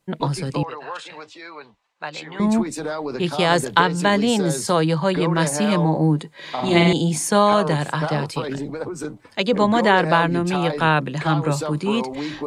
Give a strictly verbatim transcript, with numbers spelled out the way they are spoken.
آزادی ببخشه. بله، نوح یکی از اولین سایه های مسیح موعود یعنی عیسی در عهد عتیق. اگه با ما در برنامه قبل همراه بودید